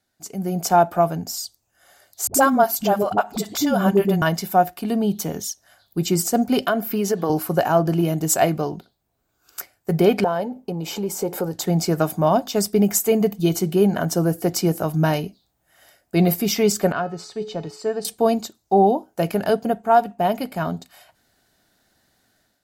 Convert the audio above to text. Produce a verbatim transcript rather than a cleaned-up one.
in the entire province. Some must travel up to two hundred ninety-five kilometers, which is simply unfeasible for the elderly and disabled. The deadline, initially set for the twentieth of March, has been extended yet again until the thirtieth of May. Beneficiaries can either switch at a service point or they can open a private bank account